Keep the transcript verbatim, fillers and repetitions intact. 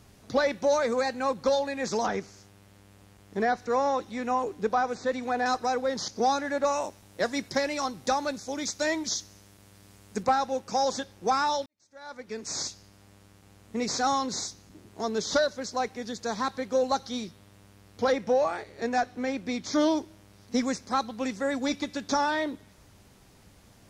playboy who had no gold in his life. And after all, you know, the Bible said he went out right away and squandered it all. Every penny on dumb and foolish things. The Bible calls it wild extravagance. And he sounds on the surface like he's just a happy-go-lucky playboy. And that may be true. He was probably very weak at the time.